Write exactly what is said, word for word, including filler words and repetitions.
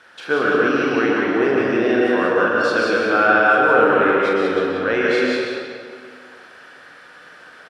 Trailer B, where you can win the get in for eleven seventy-five, four hundred eighty race.